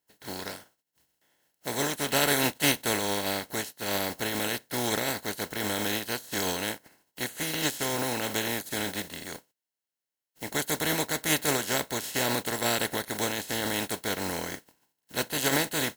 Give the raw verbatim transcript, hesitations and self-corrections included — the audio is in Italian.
lettura. Ho voluto dare un titolo a questa prima lettura, a questa prima meditazione, che figli sono una benedizione di Dio. In questo primo capitolo già possiamo trovare qualche buon insegnamento per noi. L'atteggiamento di